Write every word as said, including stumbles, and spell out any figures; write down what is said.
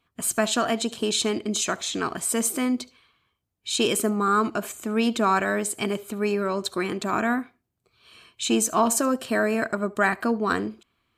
a special education instructional assistant. She is a mom of three daughters and a three-year-old granddaughter. She's also a carrier of a B R C A one,